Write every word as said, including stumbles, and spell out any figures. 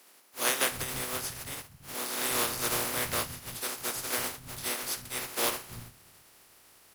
While at the university, Mosley was the roommate of future President James K. Polk.